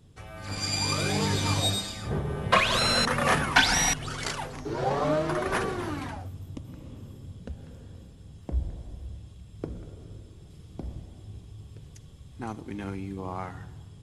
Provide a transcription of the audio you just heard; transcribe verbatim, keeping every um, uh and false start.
Now that we know you are